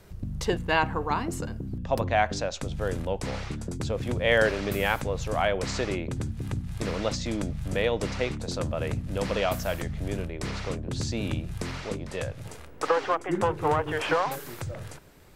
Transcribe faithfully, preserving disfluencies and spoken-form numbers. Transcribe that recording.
to that horizon. Public access was very local. So if you aired in Minneapolis or Iowa City, you know, unless you mailed a tape to somebody, nobody outside your community was going to see what you did. So don't you want people to watch your show?